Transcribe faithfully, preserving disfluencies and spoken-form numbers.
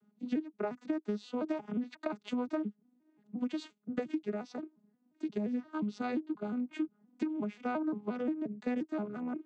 ییٚلہِ پرٛٮ۪تھ رٮ۪تہٕ سودا ہٮ۪نٕچ کَتھ چھِ وۄتھان بہٕ چھُس بے فِکر آسان تِکیٛازِ ہمسایہِ دُکان چھُ تِم مٔشراونہٕ وَرٲے مےٚ گرِ ترٛاوناوان